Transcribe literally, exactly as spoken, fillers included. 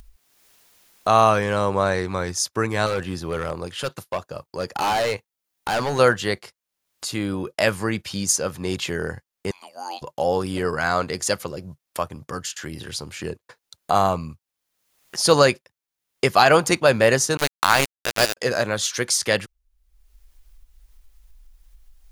Oh, you know, my my spring allergies or whatever. I'm like, shut the fuck up. Like I I'm allergic to every piece of nature in the world all year round, except for like fucking birch trees or some shit. Um, so like, if I don't take my medicine, like I, I on a strict schedule.